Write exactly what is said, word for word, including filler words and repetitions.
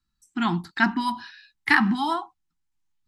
Pronto, acabou, acabou